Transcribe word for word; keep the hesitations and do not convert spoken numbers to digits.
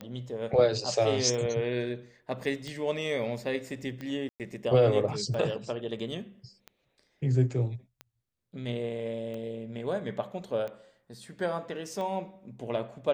Limite, euh, Ouais, c'est ça. après, c'était- euh, après dix journées, on savait que c'était plié, que c'était Ouais, terminé, voilà. que Paris, Paris allait gagner. Exactement. Mais, mais ouais, mais par contre, euh, super intéressant pour la Coupe